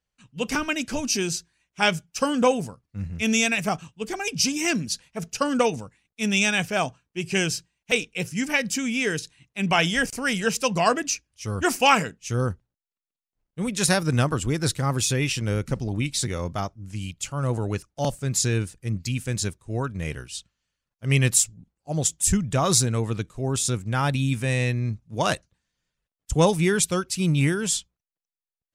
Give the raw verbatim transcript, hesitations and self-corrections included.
Look how many coaches have turned over mm-hmm. in the N F L. Look how many G Ms have turned over in the N F L because, hey, if you've had two years and by year three you're still garbage, sure, you're fired. Sure. And we just have the numbers. We had this conversation a couple of weeks ago about the turnover with offensive and defensive coordinators. I mean, it's almost two dozen over the course of not even, what, twelve years, thirteen years?